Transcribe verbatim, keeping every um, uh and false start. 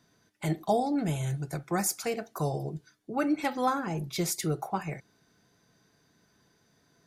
An old man with a breastplate of gold wouldn't have lied just to acquire it.